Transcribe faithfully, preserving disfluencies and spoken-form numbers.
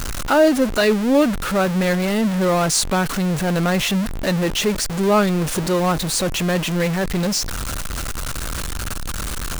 "Oh, that they would!" cried Marianne, her eyes sparkling with animation, and her cheeks glowing with the delight of such imaginary happiness.